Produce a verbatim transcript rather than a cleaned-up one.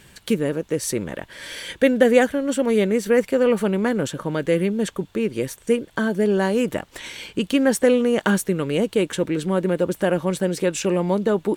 κυδεύεται σήμερα. πενηνταδυάχρονος ομογενής βρέθηκε δολοφονημένος σε χωματερή με σκουπίδια στην Αδελαΐδα. Η Κίνα στέλνει αστυνομία και εξοπλισμό αντιμετώπισης ταραχών στα νησιά του Σολομόντα, όπου